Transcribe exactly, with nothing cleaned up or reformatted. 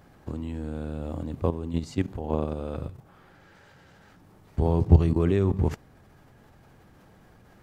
Venu, euh, on n'est pas venu ici pour, euh, pour, pour rigoler ou pour